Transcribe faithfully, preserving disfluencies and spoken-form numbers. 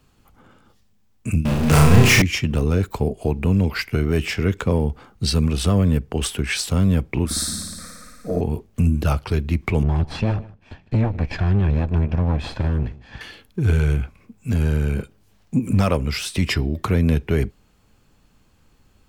Da neće ići daleko od onog što je već rekao, zamrzavanje postojećeg stanja plus o, dakle diplomacija i obećanja jednoj i drugoj strani. E, e, naravno što se tiče Ukrajine, to je